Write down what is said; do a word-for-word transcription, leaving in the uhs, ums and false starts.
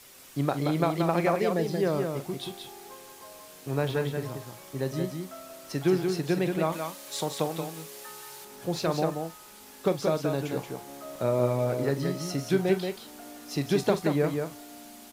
Il m'a regardé, il m'a dit, euh, écoute, on n'a jamais fait ça. Il a dit, ces deux, ces deux mecs-là s'entendent foncièrement comme ça de nature. Euh, il a dit, ces deux mecs, ces deux star players,